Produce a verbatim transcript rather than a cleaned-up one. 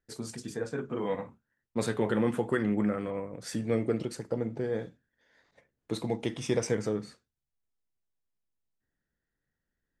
cosas que quisiera hacer, pero no sé, como que no me enfoco en ninguna, no, sí, no encuentro exactamente, pues como qué quisiera hacer, ¿sabes?